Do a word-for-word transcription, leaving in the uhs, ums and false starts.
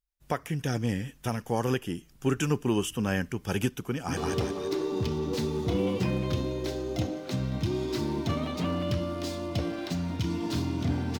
పక్కింటి ఆమె తన కోడలికి పురిటి నొప్పులు వస్తున్నాయంటూ పరిగెత్తుకుని ఆయన